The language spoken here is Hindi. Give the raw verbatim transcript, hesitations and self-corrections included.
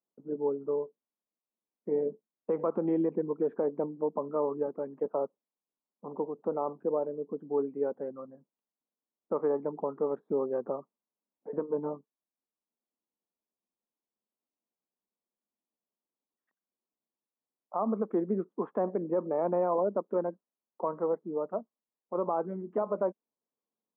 भी बोल दो कि एक बार तो नील नितिन मुकेश का एकदम वो पंगा हो गया था इनके साथ। उनको कुछ तो नाम के बारे में कुछ बोल दिया था इन्होंने, तो फिर एकदम कंट्रोवर्सी हो गया था एकदम बिना। हाँ मतलब फिर भी उस टाइम पे जब नया नया हुआ तब तो है ना कंट्रोवर्सी हुआ था। और तो बाद में भी क्या पता।